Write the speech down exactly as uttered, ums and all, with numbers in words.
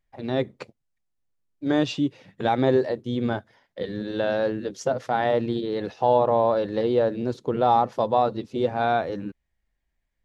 هناك ماشي. الأعمال القديمة، ال- اللي بسقف عالي، الحارة اللي هي الناس كلها عارفة بعض فيها،